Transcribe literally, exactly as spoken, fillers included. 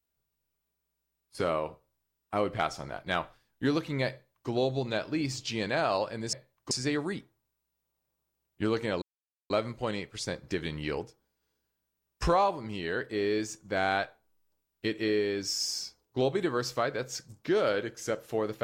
So I would pass on that. Now, you're looking at Global Net Lease, G N L, and this, this is a REIT. You're looking at eleven point eight percent dividend yield. Problem here is that it is globally diversified. That's good, except for the fact